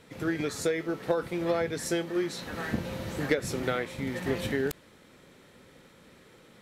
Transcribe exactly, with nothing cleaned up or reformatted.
Three LeSabre parking light assemblies. We've got some nice used ones here.